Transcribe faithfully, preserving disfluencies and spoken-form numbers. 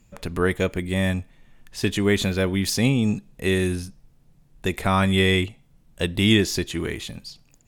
to break up again. Situations that we've seen is the Kanye Adidas situations.